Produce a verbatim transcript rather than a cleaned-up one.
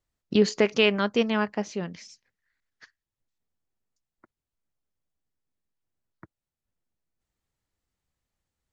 ¿Y usted que no tiene vacaciones?